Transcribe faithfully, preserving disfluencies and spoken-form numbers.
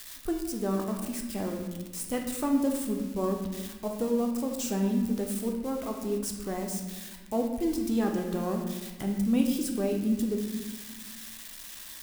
Pontidor or Fiscari stepped from the footboard of the local train to the footboard of the express, opened the other door, and made his way into the